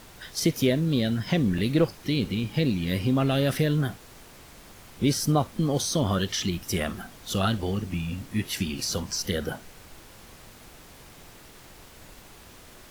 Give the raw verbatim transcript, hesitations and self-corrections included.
sitt hjem i en hemmelig grotte i de hellige Himalaya-fjellene. Hvis natten også har et slikt hjem, så er vår by utvilsomt stedet.